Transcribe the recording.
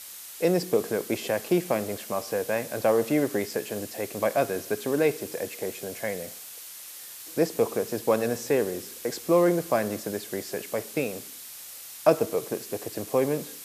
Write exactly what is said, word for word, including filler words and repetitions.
In this booklet, we share key findings from our survey and our review of research undertaken by others that are related to education and training. This booklet is one in a series, exploring the findings of this research by theme. Other booklets look at employment,